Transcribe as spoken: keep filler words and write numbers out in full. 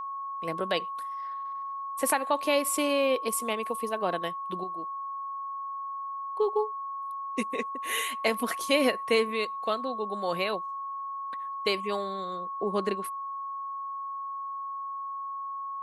Lembro bem. Você sabe qual que é esse, esse meme que eu fiz agora, né? Do Gugu. Gugu. É porque teve. Quando o Gugu morreu, teve um. O Rodrigo